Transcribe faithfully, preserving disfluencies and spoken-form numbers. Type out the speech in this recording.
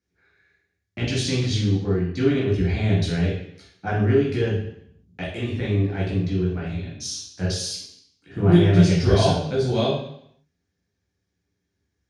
Interesting because you were doing it with your hands, right? I'm really good at anything I can do with my hands. That's who I Did am did as a you draw person. as well?